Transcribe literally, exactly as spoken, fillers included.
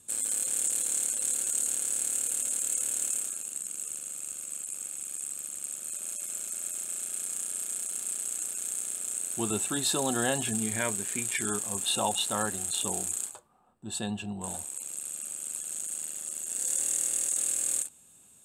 With a three-cylinder engine, you have the feature of self-starting, so this engine will